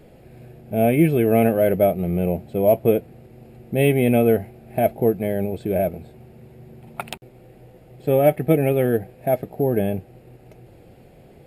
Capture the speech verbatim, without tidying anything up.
Uh, I usually run it right about in the middle, so I'll put maybe another half quart in there and we'll see what happens. So after putting another half a quart in,